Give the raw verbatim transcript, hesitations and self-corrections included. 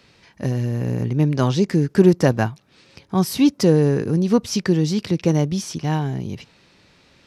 euh, les mêmes dangers que, que le tabac. Ensuite, euh, au niveau psychologique, le cannabis, il a, il a